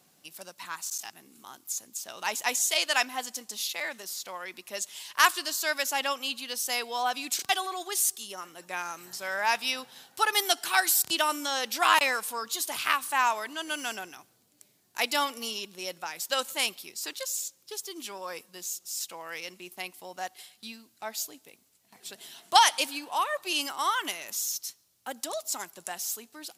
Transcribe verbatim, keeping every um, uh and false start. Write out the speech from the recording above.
for the past seven months. And so I, I say that I'm hesitant to share this story because after the service, I don't need you to say, well, have you tried a little whiskey on the gums? Or have you put them in the car seat on the dryer for just a half hour? No, no, no, no, no. I don't need the advice, though thank you. So just, just enjoy this story and be thankful that you are sleeping, actually. But if you are being honest, adults aren't the best sleepers